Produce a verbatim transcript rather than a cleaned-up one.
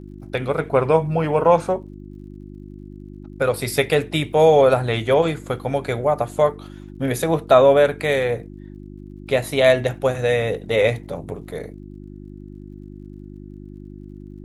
Tengo recuerdos muy borrosos, pero sí sé que el tipo las leyó y fue como que, what the fuck. Me hubiese gustado ver qué, qué hacía él después de, de esto, porque